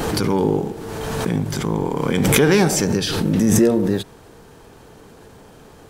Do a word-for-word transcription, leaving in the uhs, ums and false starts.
entrou, entrou em decadência, desde, diz ele, desde